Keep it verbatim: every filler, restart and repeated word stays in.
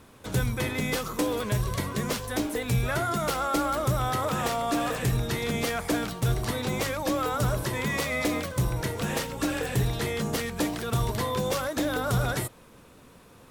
ذنبي يخونك انت بتلاقي اللي يحبك واللي يوافيك اللي بذكره وهو ناس.